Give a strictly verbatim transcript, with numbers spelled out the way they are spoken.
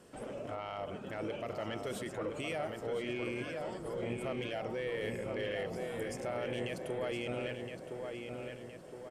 A, al departamento de psicología. Hoy un familiar de, de, de esta niña estuvo ahí en un